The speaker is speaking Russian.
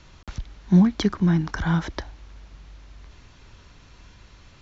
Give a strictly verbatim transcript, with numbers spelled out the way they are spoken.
мультик майнкрафт